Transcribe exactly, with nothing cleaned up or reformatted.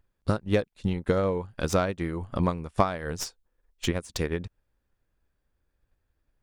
Not yet can you go, as I do, among the fires. She hesitated.